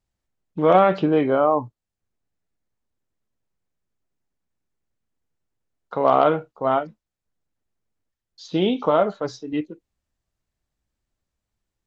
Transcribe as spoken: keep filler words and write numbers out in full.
Ah, que legal. Claro, claro. Sim, claro, facilita.